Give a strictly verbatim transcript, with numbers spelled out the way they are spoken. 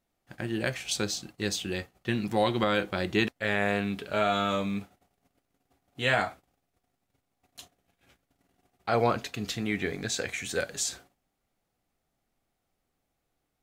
I did exercise yesterday. Didn't vlog about it, but I did. And, um, yeah. I want to continue doing this exercise.